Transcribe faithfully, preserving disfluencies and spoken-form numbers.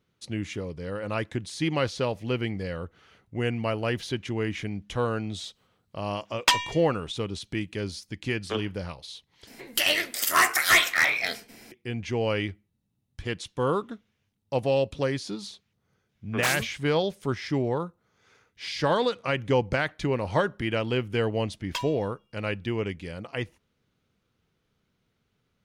new show there, and I could see myself living there when my life situation turns uh, a, a corner, so to speak, as the kids leave the house. Enjoy Pittsburgh, of all places, Nashville for sure. Charlotte, I'd go back to in a heartbeat. I lived there once before, and I'd do it again. I